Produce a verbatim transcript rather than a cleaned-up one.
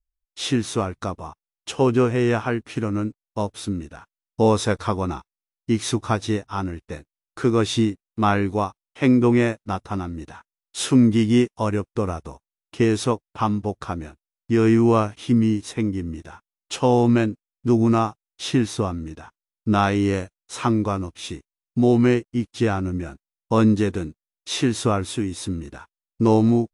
실수할까봐 초조해야 할 필요는 없습니다. 어색하거나 익숙하지 않을 땐 그것이 말과 행동에 나타납니다. 숨기기 어렵더라도 계속 반복하면 여유와 힘이 생깁니다. 처음엔 누구나 실수합니다. 나이에 상관없이 몸에 익지 않으면 언제든 실수할 수 있습니다. 너무